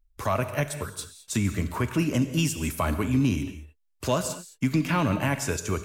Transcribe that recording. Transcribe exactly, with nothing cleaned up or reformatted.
product experts, so you can quickly and easily find what you need. Plus, you can count on access to a